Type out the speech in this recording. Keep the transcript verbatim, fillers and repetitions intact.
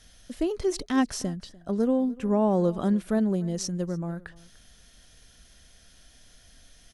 The faintest accent, a little drawl of unfriendliness in the remark.